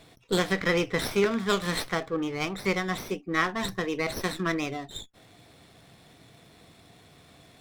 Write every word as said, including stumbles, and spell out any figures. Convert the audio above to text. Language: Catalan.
Les acreditacions dels estatunidencs eren assignades de diverses maneres.